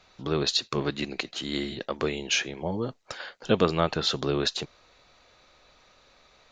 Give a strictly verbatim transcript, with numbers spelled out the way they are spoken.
особливості поведінки тієї або іншої мови, треба знати особливості